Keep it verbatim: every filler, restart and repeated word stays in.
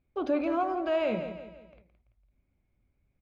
또 되긴 하는데,